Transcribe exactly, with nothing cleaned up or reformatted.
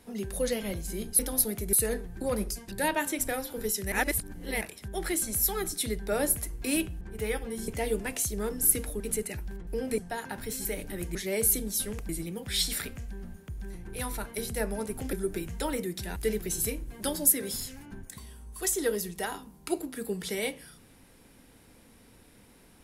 les projets réalisés, les compétences ont été seuls ou en équipe. Dans la partie expérience professionnelle, on précise son intitulé de poste et, et d'ailleurs on détaille au maximum ses projets, et cetera. On n'hésite pas à préciser avec des projets, ses missions, des éléments chiffrés. Et enfin, évidemment, des compétences développées dans les deux cas, de les préciser dans son C V. Voici le résultat, beaucoup plus complet.